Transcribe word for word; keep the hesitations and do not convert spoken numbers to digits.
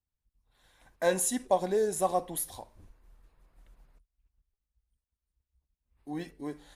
Ainsi parlait Zarathustra. Oui, oui.